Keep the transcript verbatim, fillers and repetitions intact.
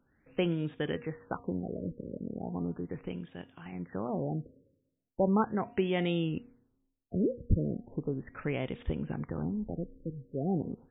things that are just sucking the life out of me. I want to do the things that I enjoy, and there might not be any end point to these creative things I'm doing, but it's a journey.